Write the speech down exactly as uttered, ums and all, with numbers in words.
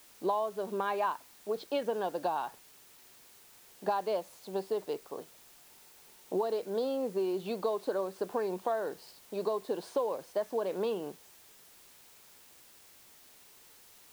laws of Ma'at, which is another god, goddess specifically. What it means is you go to the supreme first. You go to the source. That's what it means.